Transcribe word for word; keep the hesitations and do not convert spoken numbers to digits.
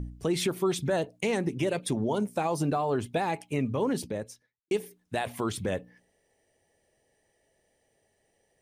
Place your first bet and get up to one thousand dollars back in bonus bets if that first bet